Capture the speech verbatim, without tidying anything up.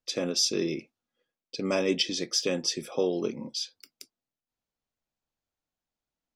Tennessee, to manage his extensive holdings.